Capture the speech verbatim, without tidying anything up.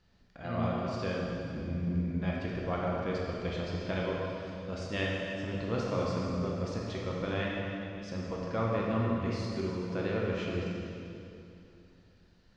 Jo, ale prostě ne v těch teplákách, o kterých sportuješ. Já jsem teďka, nebo vlastně se mi tohle stalo, jsem byl vlastně překvapený, jsem potkal v jednom bistru tady ve Vršovicích